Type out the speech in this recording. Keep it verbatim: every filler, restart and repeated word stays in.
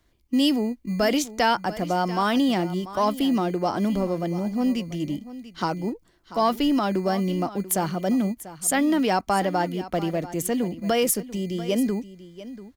ನೀವು ಬರಿಸ್ಟಾ ಅಥವಾ ಮಾಣಿಯಾಗಿ ಕಾಫಿ ಮಾಡುವ ಅನುಭವವನ್ನು ಹೊಂದಿದ್ದೀರಿ ಹಾಗೂ ಕಾಫಿ ಮಾಡುವ ನಿಮ್ಮ ಉತ್ಸಾಹವನ್ನು ಸಣ್ಣ ವ್ಯಾಪಾರವಾಗಿ ಪರಿವರ್ತಿಸಲು ಬಯಸುತ್ತೀರಿ ಎಂದು